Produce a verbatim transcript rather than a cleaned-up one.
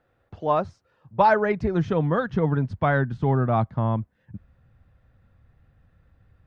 Plus, buy Ray Taylor Show merch over at inspired disorder dot com.